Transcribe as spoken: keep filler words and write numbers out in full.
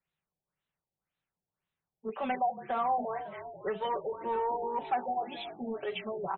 Recomendação, né? Eu vou, eu vou fazer uma listinha para te mandar.